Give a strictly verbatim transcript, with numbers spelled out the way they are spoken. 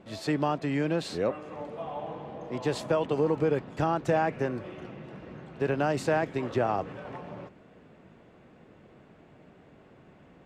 You see Motiejunas? Yep. He just felt a little bit of contact and did a nice acting job.